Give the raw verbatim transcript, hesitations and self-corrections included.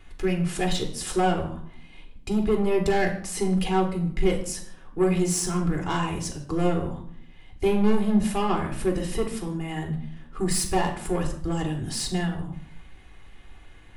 bring freshets flow. Deep in their dark sincalcon pits were his somber eyes aglow. They knew him far for the fitful man who spat forth blood on the snow.